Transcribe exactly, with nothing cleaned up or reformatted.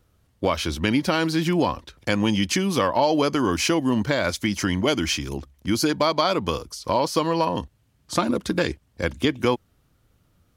Wash as many times as you want. And when you choose our all-weather or showroom pass featuring Weather Shield, you'll say bye-bye to bugs all summer long. Sign up today at get go.